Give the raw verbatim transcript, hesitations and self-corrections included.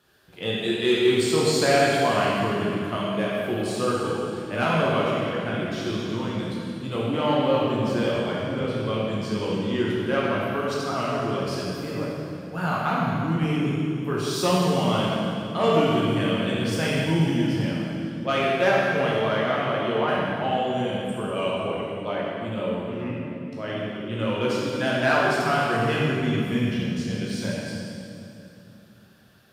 And it, it, it was so satisfying for it to become that full circle. And I don't know about you, I kind of get chills doing this. You know, we all love Denzel. Like, who doesn't love Denzel over the years? But that was my first time I really sitting here like, wow, I'm rooting for someone other than him in the same movie as him. Like, at that point, like, I'm like, yo, I am all in for uh, Hoyt. Like, you know, mm-hmm. like, you know, let's now, now it's time for him to be a vengeance in a sense.